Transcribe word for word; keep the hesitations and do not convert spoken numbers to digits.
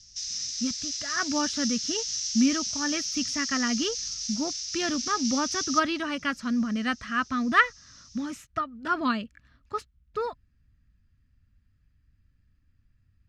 यतिका वर्षदेखि मेरो कलेज शिक्षाका लागि गोप्य रूपमा बचत गरिरहेका छन् भनेर थाहा पाउँदा म स्तब्ध भएँ। कस्तो